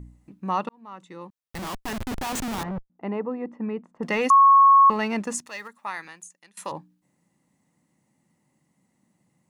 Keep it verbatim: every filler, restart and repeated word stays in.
model module in Alpine two thousand nine enable you to meet today's handling and display requirements in full.